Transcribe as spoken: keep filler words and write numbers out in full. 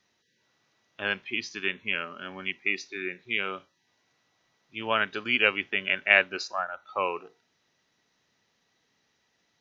and then paste it in here. And when you paste it in here, you want to delete everything and add this line of code.